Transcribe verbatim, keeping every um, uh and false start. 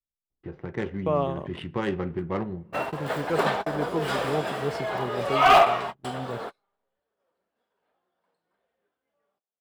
Casse la cage, lui, il Bah réfléchit pas, il va lever le ballon. Après dans tous les cas, si je fais des fautes, je grand, pour moi c'est toujours un grand pays, donc heu, de Milan.